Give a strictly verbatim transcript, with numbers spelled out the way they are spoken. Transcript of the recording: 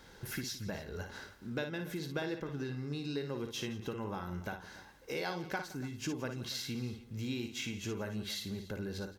Memphis Belle. Beh, Memphis Belle è proprio del millenovecentonovanta e ha un cast di giovanissimi, dieci giovanissimi per l'esattezza.